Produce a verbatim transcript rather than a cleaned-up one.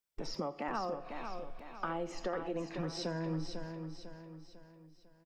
the smoke out, I start getting concerned